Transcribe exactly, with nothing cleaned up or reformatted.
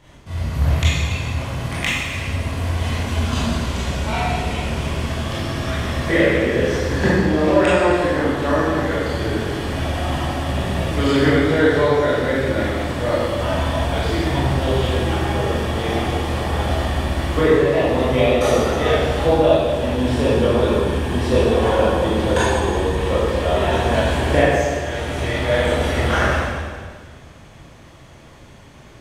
Yeah, it is. Well, I wonder how much they're going to charge you guys to do it. So they're going to tear its whole transmission out of the truck. I see some bullshit. Wait, they had one guy. Yeah. Hold up. And you said no. You said no. That's